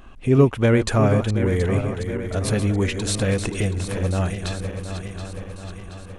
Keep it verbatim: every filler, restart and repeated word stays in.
He looked very tired and weary, and said he wished to stay at the inn for the night.